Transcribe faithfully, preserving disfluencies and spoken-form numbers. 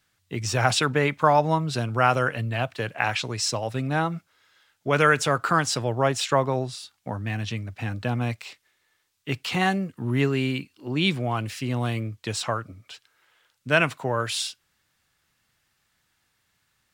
exacerbate problems and rather inept at actually solving them. Whether it's our current civil rights struggles or managing the pandemic, it can really leave one feeling disheartened. Then, of course,